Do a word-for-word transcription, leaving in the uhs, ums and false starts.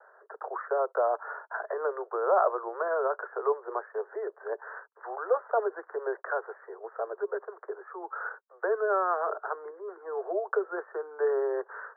את התחושת האין לנו ברירה, אבל הוא אומר רק השלום זה מה שיביא את זה, והוא לא שם את זה כמרכז השיר, הוא שם את זה בעצם כאיזשהו בין המילים הרהור כזה של